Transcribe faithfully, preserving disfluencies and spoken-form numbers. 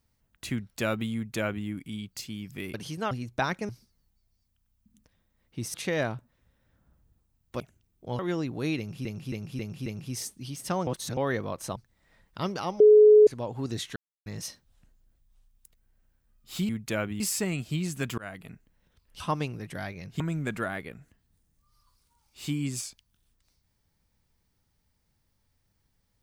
to W W E T V. But he's not. He's back in. He's chair. But well, not really waiting. Heating, heating, heating, heating. He's he's telling a story about something. I'm I'm about who this dragon is. He W. He's saying he's the dragon. Humming the dragon. Humming the dragon. He's.